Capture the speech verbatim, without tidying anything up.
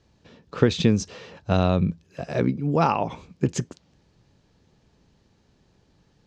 Christians. Um, I mean, wow. It's